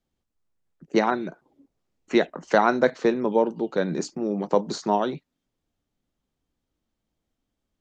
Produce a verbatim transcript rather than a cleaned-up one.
في عن في في عندك فيلم برضو كان اسمه مطب صناعي.